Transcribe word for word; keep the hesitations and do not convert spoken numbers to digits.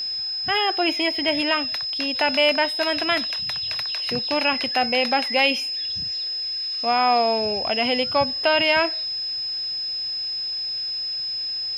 Ah, polisinya sudah hilang. Kita bebas, teman-teman. Syukurlah kita bebas, guys. Wow, ada helikopter ya.